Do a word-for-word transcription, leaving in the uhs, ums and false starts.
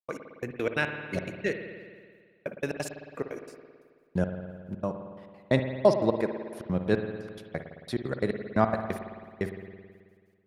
what you've been doing that. Yeah, you did. But that's growth. No, no. And you also look at it from a business perspective too, right? If not, if if